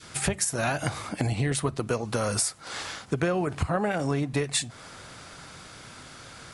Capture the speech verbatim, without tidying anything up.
fix that, and here's what the bill does. The bill would permanently ditch